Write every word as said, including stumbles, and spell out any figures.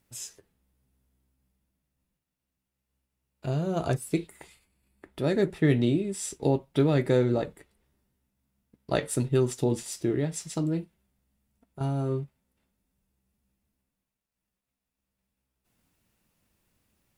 Uh, I think, do I go Pyrenees or do I go like like some hills towards Asturias or something? Um,